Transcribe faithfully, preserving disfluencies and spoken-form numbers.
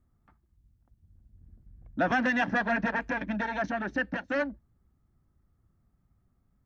L'avant-dernière fois qu'on était resté avec une délégation de sept personnes,